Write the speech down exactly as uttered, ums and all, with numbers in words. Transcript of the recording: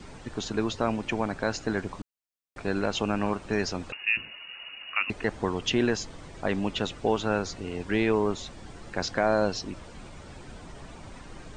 que a usted le gustaba mucho Guanacaste, le recomiendo que es la zona norte de Santa Fe, que por los chiles hay muchas pozas, eh, ríos, cascadas y